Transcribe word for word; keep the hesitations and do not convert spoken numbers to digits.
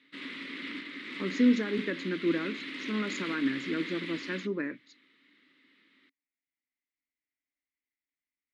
Els seus hàbitats naturals són les sabanes i els herbassars oberts.